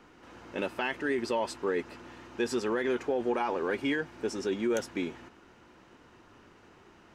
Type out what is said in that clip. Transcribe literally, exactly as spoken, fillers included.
and a factory exhaust brake. This is a regular twelve volt outlet right here. This is a U S B.